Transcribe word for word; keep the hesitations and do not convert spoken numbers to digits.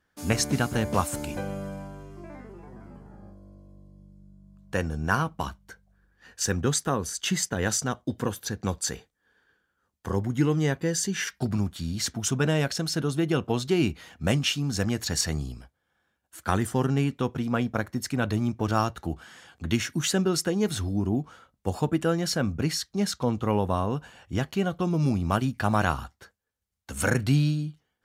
Nestydaté plavky. Ten nápad jsem dostal z čista jasna uprostřed noci. Probudilo mě jakési škubnutí, způsobené, jak jsem se dozvěděl později, menším zemětřesením. V Kalifornii to prý mají prakticky na denním pořádku. Když už jsem byl stejně vzhůru, pochopitelně jsem bryskně zkontroloval, jak je na tom můj malý kamarád. Tvrdý,